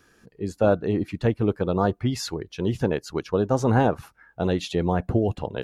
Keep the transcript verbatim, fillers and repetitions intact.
is that if you take a look at an I P switch, an Ethernet switch, well, it doesn't have an H D M I port on it.